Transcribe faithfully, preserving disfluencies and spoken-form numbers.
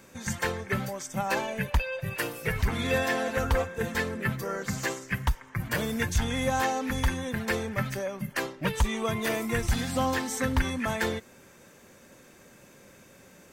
To the Most High, the Creator of the universe. Mwinichia mini matev, mutiwa nyenge seasons and be my